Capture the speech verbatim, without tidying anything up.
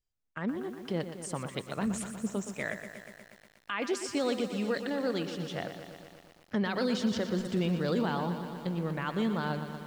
I'm going to get so much hate for that. I'm so scared. I just feel like if you were in a relationship and that relationship was doing really well and you were madly in love